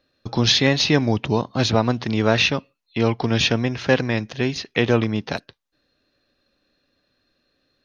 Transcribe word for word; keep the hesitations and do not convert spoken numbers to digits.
La consciència mútua es va mantenir baixa i el coneixement ferm entre ells era limitat.